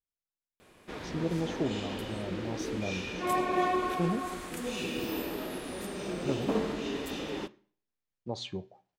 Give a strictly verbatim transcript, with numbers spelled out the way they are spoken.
Şunları nasıl olmalı yani? Nasıl ilerliyor? Hı hı. Hı hı. Nasıl yok?